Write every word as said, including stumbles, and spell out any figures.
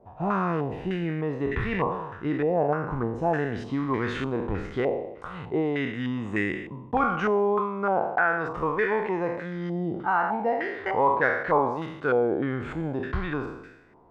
Ah, un fin mes de primo. E beh, allora cominciare l'emischiu l'orecchione del peschier e dice buongiorno a nostro vero che è qui. Ah, di David? Oh, che ha causé un film de pulidos.